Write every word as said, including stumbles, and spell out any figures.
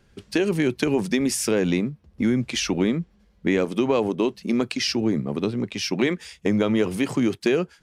יותר ויותר עובדים ישראלים יהיו עם כישורים, ויעבדו בעבודות עם הכישורים. עבודות עם הכישורים, הם גם ירוויחו יותר,